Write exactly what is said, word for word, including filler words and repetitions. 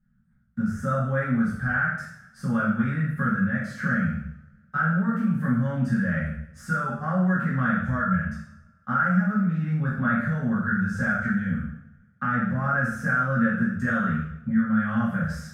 The subway was packed, so I waited for the next train. I'm working from home today, so I'll work in my apartment. I have a meeting with my coworker this afternoon. I bought a salad at the deli near my office.